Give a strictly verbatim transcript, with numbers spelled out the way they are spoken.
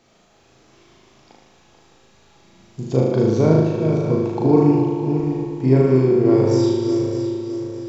заказать попкорн первый раз